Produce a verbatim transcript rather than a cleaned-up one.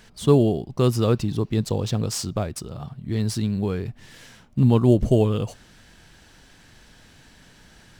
所以我歌词才会提说别走得像个失败者啊，原因是因为那么落魄了。